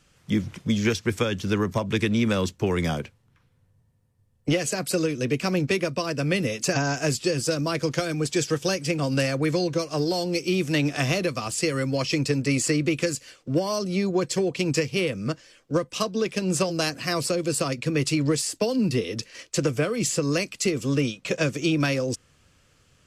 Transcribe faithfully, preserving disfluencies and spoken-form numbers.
You've you just referred to the Republican emails pouring out. Yes, absolutely. Becoming bigger by the minute, uh, as, as uh, Michael Cohen was just reflecting on there. We've all got a long evening ahead of us here in Washington, D C, because while you were talking to him, Republicans on that House Oversight Committee responded to the very selective leak of emails